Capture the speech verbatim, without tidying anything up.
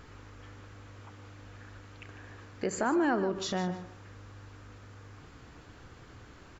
Ты самая лучшая.